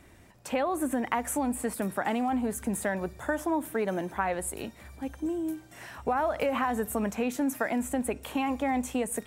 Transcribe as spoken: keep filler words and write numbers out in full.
Tails is an excellent system for anyone who's concerned with personal freedom and privacy, like me. While it has its limitations, for instance, it can't guarantee a secure